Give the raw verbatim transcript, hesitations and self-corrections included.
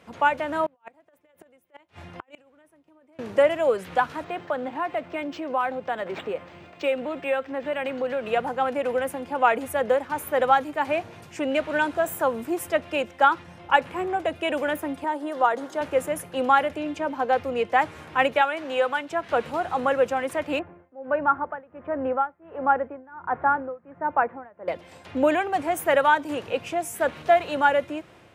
झपाट्यानं वाढत असल्याचं दिसतंय आणि रुग्णसंख्येमध्ये दररोज दहा ते पंधरा टक्क्यांची वाढ होताना दिसतेय। चेंबूर, टिळकनगर आणि मुलुंड या भागामध्ये रुग्णसंख्या वाढीचा दर हा सर्वाधिक आहे, शून्य पूर्णांक सव्वीस टक्के इतका। अठ्ठ्याण्णव टक्के रुग्णसंख्या ही वाढीच्या केसेस इमारतींच्या भागातून येतात आणि त्यामुळे नियमांच्या कठोर अंमलबजावणीसाठी मुंबई महापालिकेच्या निवासी इमारतींना आता नोटिसा पाठवण्यात आल्या। मुलुंडमध्ये सर्वाधिक एकशे सत्तर इमारती